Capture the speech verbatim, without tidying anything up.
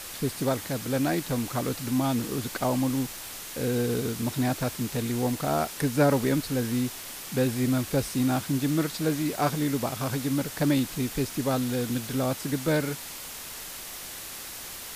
ፌስቲቫል ከብለናይቶም ካልኦት ድማ ዝቃወሙሉ ምክንያታት እንተልይዎም ካ ክዛረቡም ስለዚ በዚ መንፈስ ኢና ክንጅምር ስለዚ አኽሊሉ ባኻ ክንጅምር ከመይቲ ፌስቲቫል ምድላዋት ዝግበር